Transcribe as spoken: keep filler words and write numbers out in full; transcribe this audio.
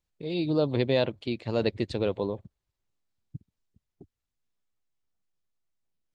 এইগুলা ভেবে আর কি খেলা দেখতে ইচ্ছা করে বলো।